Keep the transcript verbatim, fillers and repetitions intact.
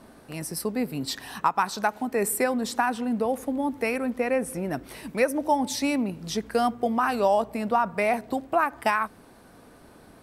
sub vinte. A partida aconteceu no estádio Lindolfo Monteiro, em Teresina. Mesmo com o time de campo maior tendo aberto o placar